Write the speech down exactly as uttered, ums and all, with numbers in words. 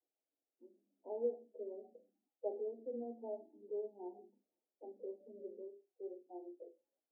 I was taught that one should not have, go around confessing the books to the scientists.